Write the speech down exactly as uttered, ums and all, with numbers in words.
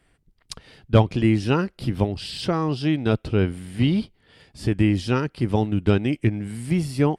Donc, les gens qui vont changer notre vie, c'est des gens qui vont nous donner une vision